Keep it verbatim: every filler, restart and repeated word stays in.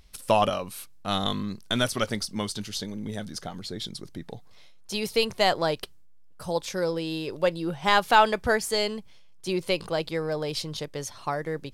thought of. Um, and that's what I think's most interesting when we have these conversations with people. Do you think that, like, culturally, when you have found a person, do you think, like, your relationship is harder be-